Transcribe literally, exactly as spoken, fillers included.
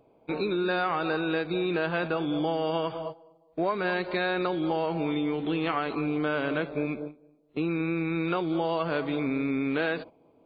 إلا على الذين هدى الله وما كان الله ليضيع إيمانكم إن الله بالناس